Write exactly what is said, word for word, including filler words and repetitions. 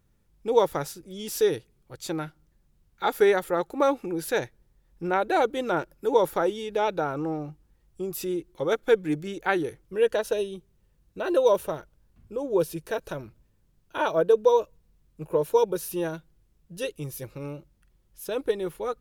ne wɔfa yi sɛ ɔkyena. Afei Afrakuma hunu sɛ nnaadaa bi na ne wɔfa yi daadaa no, nti ɔbɛpɛ biribi ayɛ. Mmerekasa yi, na ne wɔfa no wɔ sika tam a ɔde bɔ nkurɔfoɔ bosea gye nsiho. Saa mpanimfoɔ